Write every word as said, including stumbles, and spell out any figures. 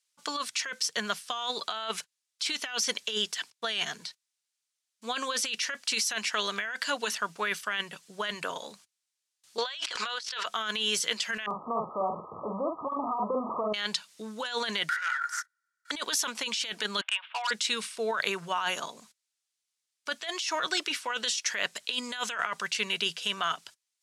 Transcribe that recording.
couple of trips in the fall of two thousand eight planned. One was a trip to Central America with her boyfriend, Wendell. Like most of Ani's international trips, this one had been planned well in advance, and it was something she had been looking forward to for a while. But then shortly before this trip, another opportunity came up.